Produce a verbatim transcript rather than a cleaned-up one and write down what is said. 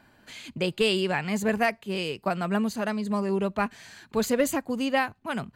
de qué iban. Es verdad que cuando hablamos ahora mismo de Europa, pues se ve sacudida, bueno,